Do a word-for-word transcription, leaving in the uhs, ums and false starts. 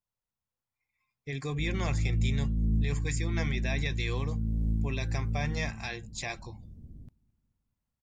El gobierno argentino le ofreció una medalla de oro por la campaña al Chaco.